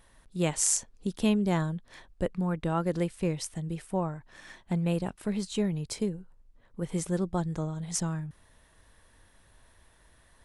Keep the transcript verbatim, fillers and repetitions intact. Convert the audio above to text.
Yes, he came down, but more doggedly fierce than before, and made up for his journey too, with his little bundle on his arm.